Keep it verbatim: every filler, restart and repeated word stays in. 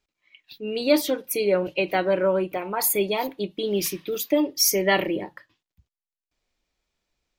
Mila zortziehun eta berrogeita hamaseian ipini zituzten Zedarriak.